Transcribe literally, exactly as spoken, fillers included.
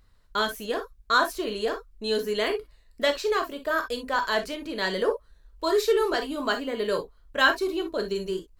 Asia, Australia, New Zealand, దక్షిణాఫ్రికా ఇంకా అర్జెంటీనాలలో పురుషులు మరియు మహిళలలో ప్రాచుర్యం పొందింది.